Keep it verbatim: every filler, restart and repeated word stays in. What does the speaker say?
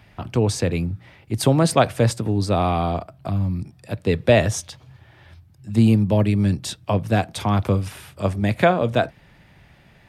outdoor setting, it's almost like festivals are, um, at their best, the embodiment of that type of, of mecca, of that